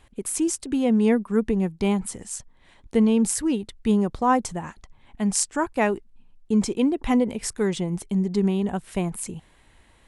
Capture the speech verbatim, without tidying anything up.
it ceased to be a mere grouping of dances, the name suite being applied to that, and struck out into independent excursions in the domain of fancy.